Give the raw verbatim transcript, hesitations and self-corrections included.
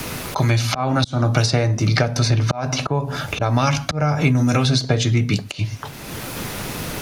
Come fauna sono presenti il gatto selvatico, la martora e numerose specie di picchi.